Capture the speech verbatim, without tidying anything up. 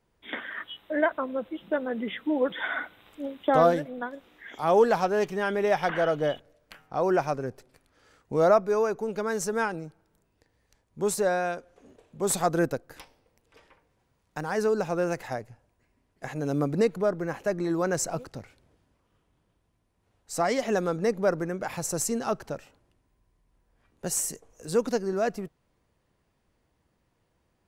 لا ما فيش سنه، دي شهور. طيب اقول لحضرتك نعمل ايه يا حاجه رجاء؟ اقول لحضرتك ويا رب هو يكون كمان سمعني. بص يا بص حضرتك، انا عايز اقول لحضرتك حاجه. احنا لما بنكبر بنحتاج للونس اكتر. صحيح لما بنكبر بنبقى حساسين اكتر، بس زوجتك دلوقتي